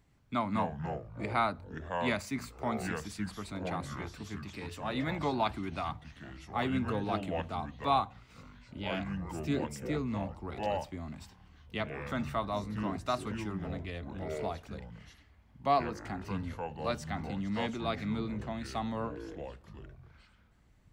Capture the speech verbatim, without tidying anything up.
No, no, no, no. We had, we had yeah, six point six six percent chance to get two fifty K. So I even go lucky with that. I even go lucky with that. But yeah, still, it's still not great. Let's be honest. Yep, twenty-five thousand coins. That's what you're gonna get most likely. But let's continue. Let's continue. Maybe like a million coins somewhere.